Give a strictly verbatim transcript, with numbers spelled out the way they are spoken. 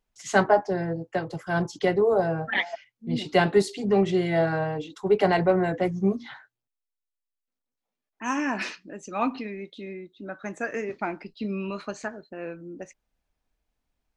c'est sympa de t'offrir un petit cadeau. Euh, ouais. Mais j'étais un peu speed, donc j'ai, euh, j'ai trouvé qu'un album Padini. Ah, c'est marrant que tu, tu m'apprennes ça, enfin que tu m'offres ça, parce que